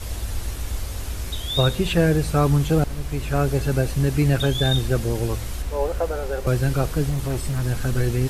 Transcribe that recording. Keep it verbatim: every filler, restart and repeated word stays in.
Bakı şəhəri Sabunçu rayonu Pirşağı qəsəbəsində bir nəfər dənizdə boğulub. Doğru xəbər Azərbaycan Qafqaz İnfo İstinadən xəbər verir.